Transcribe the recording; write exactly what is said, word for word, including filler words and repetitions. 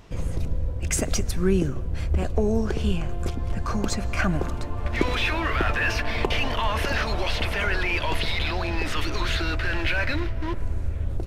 Except it's real. They're all here. The court of Camelot. You're sure about this? King Arthur, who wast verily of ye loins of Uther Pendragon?